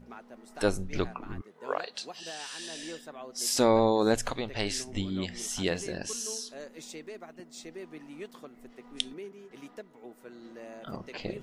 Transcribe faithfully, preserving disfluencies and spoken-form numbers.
doesn't look right. So let's copy and paste the C S S. Okay.